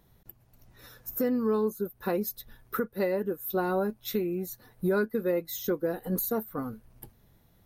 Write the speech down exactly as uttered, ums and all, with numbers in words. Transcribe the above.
Thin rolls of paste prepared of flour, cheese, yolk of eggs, sugar, and saffron.